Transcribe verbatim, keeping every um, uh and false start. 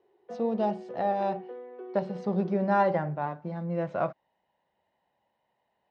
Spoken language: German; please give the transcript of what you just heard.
So, dass, äh, dass es so regional dann war. Wie haben die das auf